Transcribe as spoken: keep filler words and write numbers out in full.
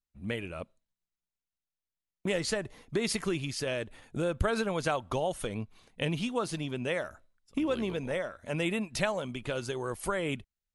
Made it up. Yeah, he said, basically he said, the president was out golfing, and he wasn't even there. He wasn't even there. And they didn't tell him because they were afraid